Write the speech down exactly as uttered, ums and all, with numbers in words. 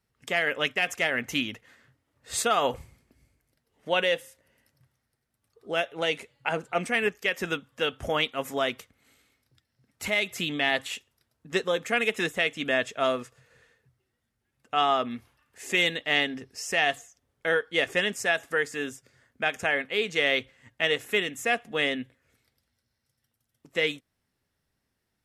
Gar- like, that's guaranteed. So, what if, let like, I'm, I'm trying to get to the, the point of, like, tag team match, th- like, trying to get to this tag team match of, um, Finn and Seth, or, yeah, Finn and Seth versus McIntyre and A J, and if Finn and Seth win, they